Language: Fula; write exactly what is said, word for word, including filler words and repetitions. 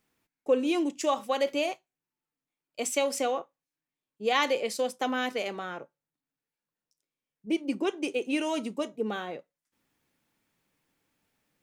ko lingu coof waɗete e sew sewo yaade e sos tamate e maaro liɗɗi goɗɗi e iroji goɗɗi maayo